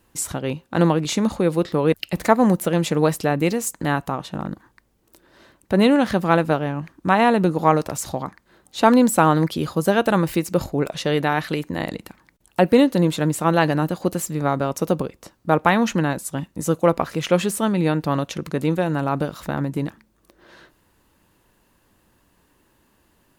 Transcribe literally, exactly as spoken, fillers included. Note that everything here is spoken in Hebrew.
מסחרי, אנו מרגישים מחויבות להוריד את קו המוצרים של ווסט לאדידס מהאתר שלנו. פנינו לחברה לברר, מה יעלה בגורל אותה סחורה? שם נמסר לנו כי היא חוזרת על המפיץ בחול, אשר ידע איך להתנהל איתה. על פי נתונים של המשרד להגנת איכות הסביבה בארצות הברית, ב-אלפיים שמונה עשרה נזרקו לפח כ-שלושה עשר מיליון טונות של בגדים והנעלה ברחבי המדינה.